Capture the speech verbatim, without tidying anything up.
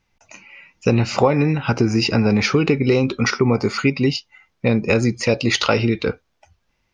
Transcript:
Seine Freundin hatte sich an seine Schulter gelehnt und schlummerte friedlich, während er sie zärtlich streichelte.